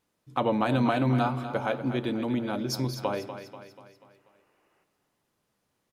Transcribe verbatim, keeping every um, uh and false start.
Aber meiner Meinung nach behalten wir den Nominalismus bei.